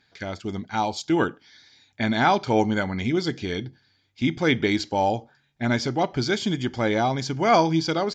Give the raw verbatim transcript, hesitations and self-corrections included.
podcast with him, Al Stewart. And Al told me that when he was a kid, he played baseball. And I said, what position did you play, Al? And he said, well, he said, I was